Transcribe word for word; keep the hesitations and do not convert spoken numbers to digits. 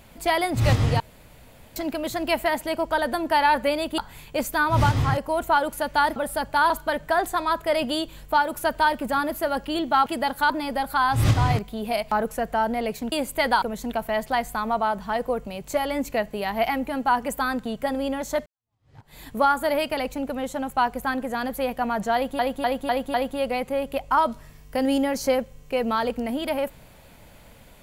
Challenge कर दिया। Commission के फैसले को कलअदम करार देने की इस्लामाबाद हाईकोर्ट फारूक सत्तार पर सत्तार पर कल समाअत करेगी। फारूक सत्तार की जानिब से वकील बाब की दरख्वास्त ने दरख्वास्त दायर की है। फारूक सत्तार ने इलेक्शन की इस्तेदा कमीशन का फैसला इस्लामाबाद हाईकोर्ट में चैलेंज कर दिया है। एम क्यू एम पाकिस्तान की कन्वीनरशिप वाज़ेह रहे कि इलेक्शन कमीशन ऑफ पाकिस्तान की जानिब से यह अहकाम जारी किए गए थे कि अब कन्वीनरशिप के मालिक नहीं रहे।